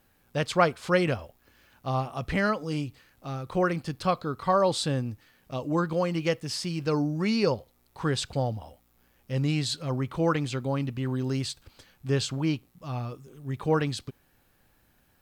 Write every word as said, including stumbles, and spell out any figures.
That's right, Fredo. Uh, apparently, uh, according to Tucker Carlson, uh, we're going to get to see the real Chris Cuomo. And these uh, recordings are going to be released this week. Uh, recordings